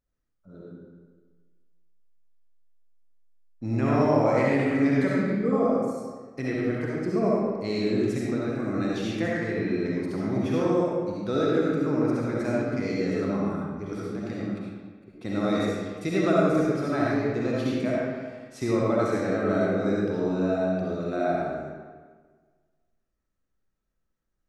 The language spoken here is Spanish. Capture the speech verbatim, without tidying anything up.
No, en el primer capítulo, en el primer capítulo, él se encuentra con una chica que le gusta mucho y todo el capítulo uno está pensando que ella es la mamá y resulta que no, que, que no es. Sin embargo, este personaje de la chica sí va a aparecer a lo largo de toda, toda la,